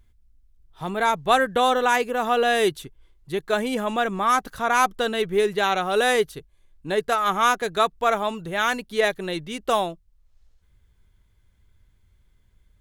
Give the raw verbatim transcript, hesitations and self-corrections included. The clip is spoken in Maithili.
हमरा बड़ डर लागि रहल अछि जे कहीं हमर माथ खराब तँ नहि भेल जा रहल अछि, नहि तँ अहाँक गप पर हम ध्यान किएक नहि दैतहुँ।